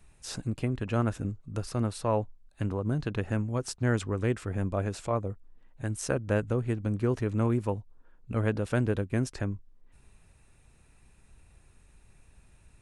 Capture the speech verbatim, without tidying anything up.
and came to Jonathan the son of Saul, and lamented to him what snares were laid for him by his father, and said that though he had been guilty of no evil, nor had offended against him,